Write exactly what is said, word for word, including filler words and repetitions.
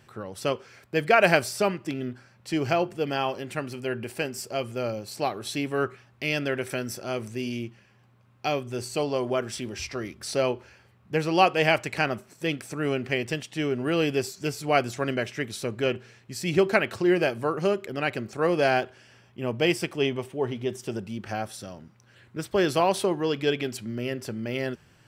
curl. So they've got to have something to help them out in terms of their defense of the slot receiver and their defense of the of the solo wide receiver streak. So there's a lot they have to kind of think through and pay attention to, and really this this is why this running back streak is so good. You see, he'll kind of clear that vert hook, and then I can throw that, you know, basically before he gets to the deep half zone. This play is also really good against man-to-man.